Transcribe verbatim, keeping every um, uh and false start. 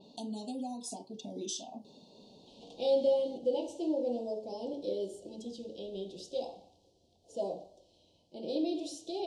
another dog secretary show. And then the next thing we're going to work on is I'm going to teach you an A major scale. So an A major scale